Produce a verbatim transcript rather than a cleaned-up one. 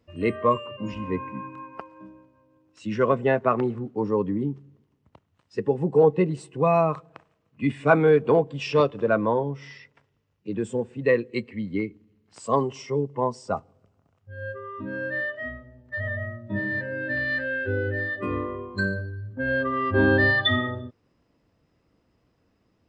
l'époque où j'y vécus. Si je reviens parmi vous aujourd'hui, c'est pour vous conter l'histoire du fameux Don Quichotte de la Manche et de son fidèle écuyer, Sancho Panza.